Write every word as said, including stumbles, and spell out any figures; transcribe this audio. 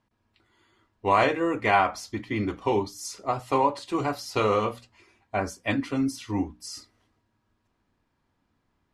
Wider gaps between the posts are thought to have served as entrance routes.